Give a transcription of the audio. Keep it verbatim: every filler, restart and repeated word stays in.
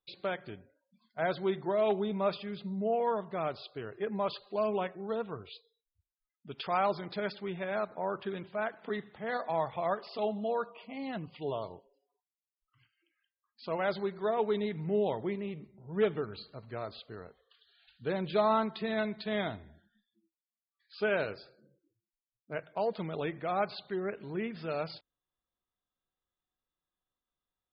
expected. As we grow, we must use more of God's Spirit. It must flow like rivers. The trials and tests we have are to, in fact, prepare our hearts so more can flow. So as we grow, we need more. We need rivers of God's Spirit. Then John ten ten says that ultimately God's Spirit leads us